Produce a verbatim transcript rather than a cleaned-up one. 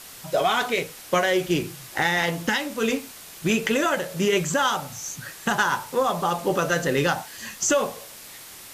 दबा के पढ़ाई की and thankfully we cleared the exams. वो अब आपको पता चलेगा। सो so,